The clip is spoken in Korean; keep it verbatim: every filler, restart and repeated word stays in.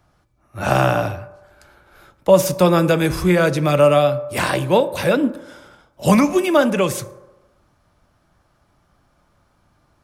아, 버스 떠난 다음에 후회하지 말아라. 야, 이거 과연 어느 분이 만들었을까?